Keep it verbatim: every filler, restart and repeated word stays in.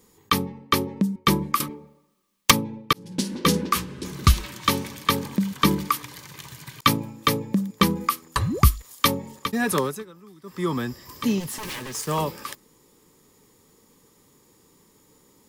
现在走的这个路都比我们第一次来的时候